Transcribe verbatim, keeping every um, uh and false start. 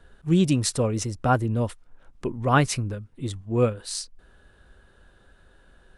Reading stories is bad enough, but writing them is worse.